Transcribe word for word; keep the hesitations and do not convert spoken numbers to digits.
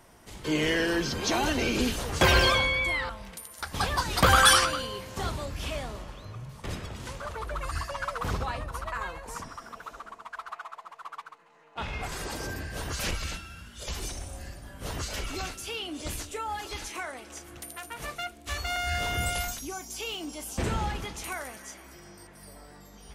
Here's Johnny! Down! Killing! Double kill! Wiped out! Your team destroyed a turret! Your team destroyed a turret!